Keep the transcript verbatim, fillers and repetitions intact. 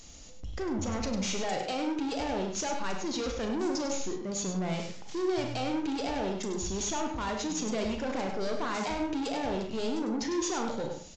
更加证实了 N B A 肖华自掘坟墓作死的行为。因为 N B A 主席肖华之前的一个改革把 N B A 联盟推向火